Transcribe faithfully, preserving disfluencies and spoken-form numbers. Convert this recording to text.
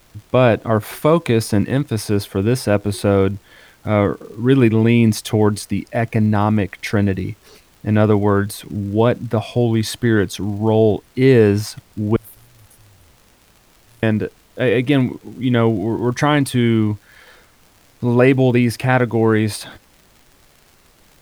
But our focus and emphasis for this episode uh, really leans towards the economic Trinity. In other words, what the Holy Spirit's role is with, and a- again, you know, we're, we're trying to label these categories